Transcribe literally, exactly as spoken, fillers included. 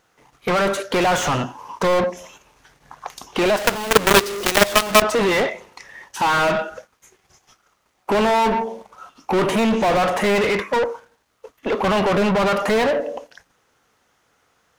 এবার হচ্ছে কেলাসন। তো কেলাসন মানে বলছি কেলাসনটা হচ্ছে যে কোনো কঠিন পদার্থের কোনো কঠিন পদার্থের